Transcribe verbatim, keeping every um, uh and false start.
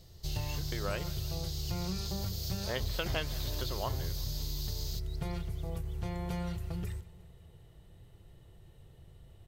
Should be right. And sometimes it just doesn't want to.